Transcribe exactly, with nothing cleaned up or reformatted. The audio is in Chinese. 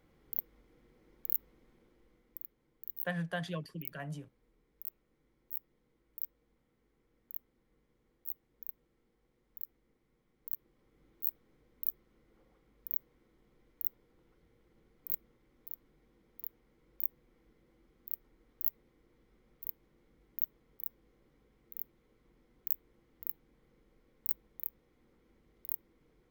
但是但是要处理干净。